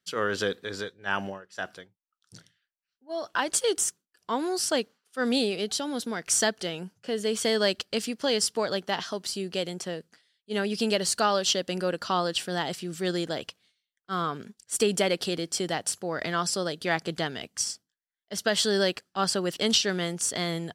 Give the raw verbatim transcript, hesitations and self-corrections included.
or is it is it now more accepting? Well, I'd say it's almost like, for me, it's almost more accepting, because they say, like, if you play a sport, like, that helps you get into, you know, you can get a scholarship and go to college for that if you really, like, um, stay dedicated to that sport, and also, like, your academics, especially, like, also with instruments and